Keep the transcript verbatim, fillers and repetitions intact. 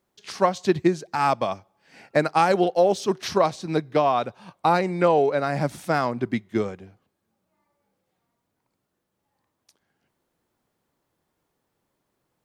trusted his Abba, and I will also trust in the God I know and I have found to be good.